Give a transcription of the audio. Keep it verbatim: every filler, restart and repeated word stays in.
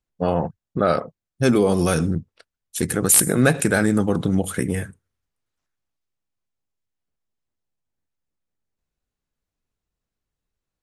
اه لا، حلو والله الفكرة، بس كان نكد علينا برضو المخرج يعني.